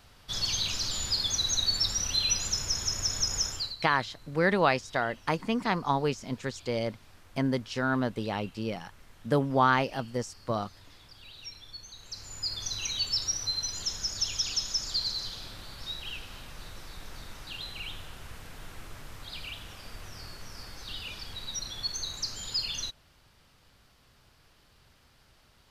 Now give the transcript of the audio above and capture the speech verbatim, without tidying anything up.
Gosh, where do I start? I think I'm always interested in the germ of the idea, the why of this book.